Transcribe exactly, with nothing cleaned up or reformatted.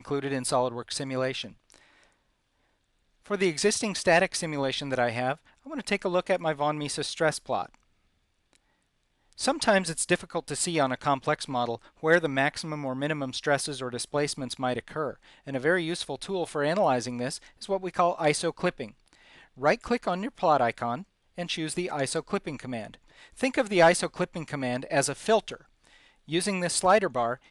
included in SOLIDWORKS Simulation. For the existing static simulation that I have, I want to take a look at my von Mises stress plot. Sometimes it's difficult to see on a complex model where the maximum or minimum stresses or displacements might occur, and a very useful tool for analyzing this is what we call I S O clipping. Right-click on your plot icon and choose the I S O clipping command. Think of the I S O clipping command as a filter. Using this slider bar,